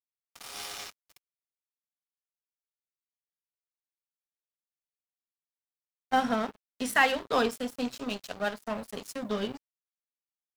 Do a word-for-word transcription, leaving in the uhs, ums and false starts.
Aham. E saiu dois recentemente. Agora só não sei se o dois